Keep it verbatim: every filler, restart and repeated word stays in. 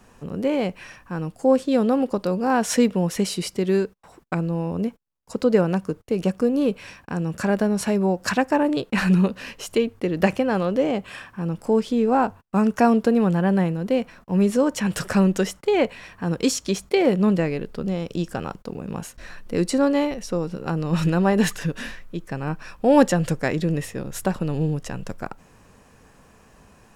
ので、あのコーヒーを飲むことが水分を摂取してるあの、ね、ことではなくって、逆にあの体の細胞をカラカラにあのしていってるだけなので、あのコーヒーはワンカウントにもならないので、お水をちゃんとカウントしてあの意識して飲んであげるとねいいかなと思います。でうちのねそうあの名前出すといいかな、ももちゃんとかいるんですよ。スタッフのももちゃんとか